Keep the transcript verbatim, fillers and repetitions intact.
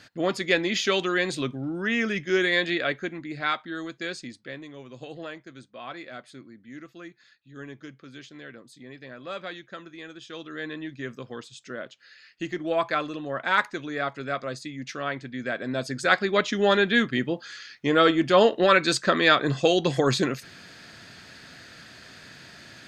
But once again, these shoulder ins look really good, Angie. I couldn't be happier with this. He's bending over the whole length of his body absolutely beautifully. You're in a good position there. Don't see anything. I love how you come to the end of the shoulder in and you give the horse a stretch. He could walk out a little more actively after that, but I see you trying to do that. And that's exactly what you want to do, people. You know, you don't want to just come out and hold the horse in a